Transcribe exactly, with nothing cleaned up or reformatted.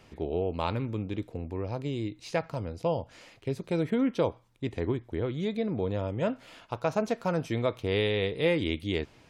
그리고 많은 분들이 공부를 하기 시작하면서 계속해서 효율적이 되고 있고요. 이 얘기는 뭐냐 하면 아까 산책하는 주인과 개의 얘기에